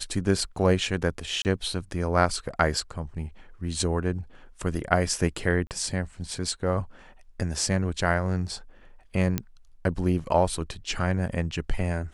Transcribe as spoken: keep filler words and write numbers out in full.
to this glacier that the ships of the Alaska Ice Company resorted for the ice they carried to San Francisco and the Sandwich Islands, and I believe also to China and Japan.